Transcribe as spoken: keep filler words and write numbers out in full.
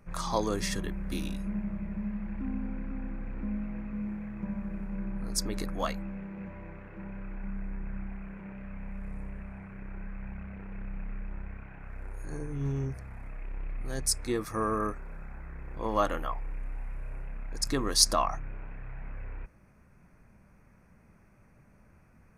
color should it be? Let's make it white. Um, let's give her... oh, I don't know. Let's give her a star.